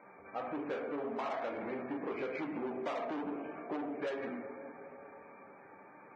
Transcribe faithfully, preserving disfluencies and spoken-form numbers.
A Associação Marca Alimentos e Projeto de Grupo para Todos, com sede